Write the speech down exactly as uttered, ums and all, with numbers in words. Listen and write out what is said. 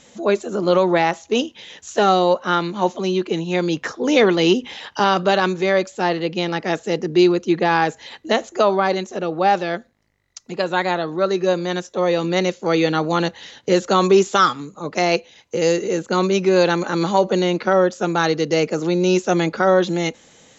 voice is a little raspy, so um, hopefully you can hear me clearly, uh, but I'm very excited again, like I said, to be with you guys. Let's go right into the weather, because I got a really good ministerial minute for you, and I want to, it's going to be something, okay? It, it's going to be good. I'm, I'm hoping to encourage somebody today, because we need some encouragement